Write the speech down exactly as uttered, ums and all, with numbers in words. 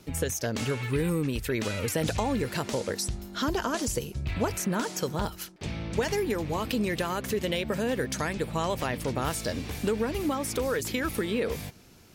system, your roomy three rows, and all your cup holders. Honda Odyssey. What's not to love? Whether you're walking your dog through the neighborhood or trying to qualify for Boston, the Running Well store is here for you.